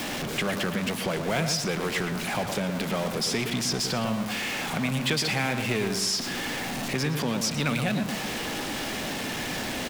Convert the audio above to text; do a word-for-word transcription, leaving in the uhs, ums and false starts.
director of Angel Flight West, that Richard helped them develop a safety system. I mean, he just had his his influence. You know, he hadn't